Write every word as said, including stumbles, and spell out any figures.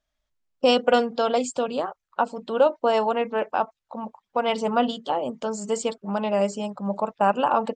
que de pronto la historia a futuro puede poner, a- como ponerse malita, entonces de cierta manera deciden cómo cortarla, aunque